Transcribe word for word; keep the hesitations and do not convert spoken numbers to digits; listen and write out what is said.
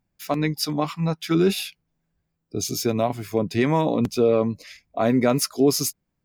Funding zu machen natürlich. Das ist ja nach wie vor ein Thema. Und ähm, ein ganz großes